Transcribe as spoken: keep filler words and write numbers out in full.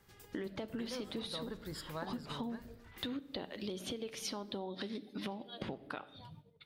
Le tableau ci-dessous reprend toutes les sélections d'Henri Van Poucke.